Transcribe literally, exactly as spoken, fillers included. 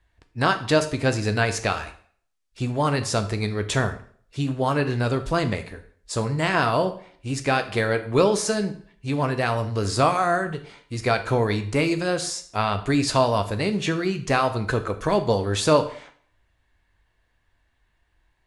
Not just because he's a nice guy. He wanted something in return. He wanted another playmaker. So now he's got Garrett Wilson. He wanted Allen Lazard. He's got Corey Davis, uh, Breece Hall off an injury, Dalvin Cook a Pro Bowler. So